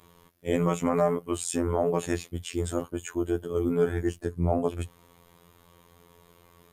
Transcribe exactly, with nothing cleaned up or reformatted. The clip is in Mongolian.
Энэ бол манай улсын монгол хэл бичгийн сурах бичгүүдэд өргөнөөр хэрэглэдэг монгол